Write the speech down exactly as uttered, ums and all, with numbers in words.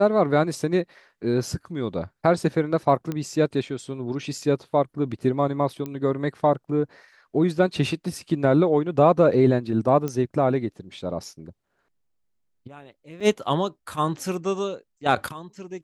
var ve hani seni e, sıkmıyor da. Her seferinde farklı bir hissiyat yaşıyorsun. Vuruş hissiyatı farklı, bitirme animasyonunu görmek farklı. O yüzden çeşitli skinlerle oyunu daha da eğlenceli, daha da zevkli hale getirmişler aslında. Yani evet ama Counter'da da ya Counter'daki